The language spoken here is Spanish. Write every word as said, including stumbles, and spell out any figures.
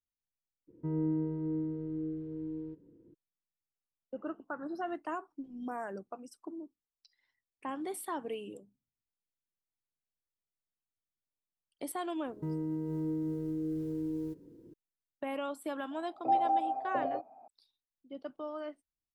Yo creo que para mí eso sabe tan malo, para mí eso es como tan desabrido. Esa no me gusta. Pero si hablamos de comida mexicana, yo te puedo decir